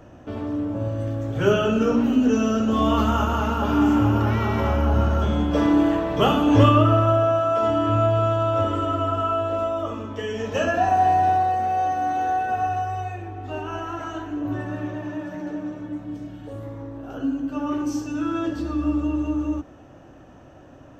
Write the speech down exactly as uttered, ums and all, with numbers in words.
rờ lung rờ loa băng mơ kể đến bạn bè ăn con sữa chua.